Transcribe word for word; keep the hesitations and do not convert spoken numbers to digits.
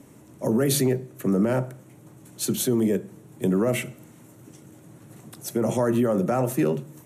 erasing it from the map, subsuming it into Russia. It's been a hard year on the battlefield.